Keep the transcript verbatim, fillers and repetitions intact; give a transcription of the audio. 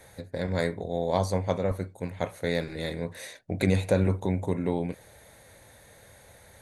فاهم، هيبقوا أعظم حضارة في الكون حرفيا يعني. ممكن يحتلوا الكون كله.